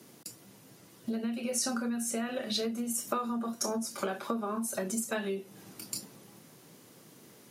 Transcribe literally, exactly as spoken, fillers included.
La navigation commerciale, jadis fort importante pour la province, a disparu.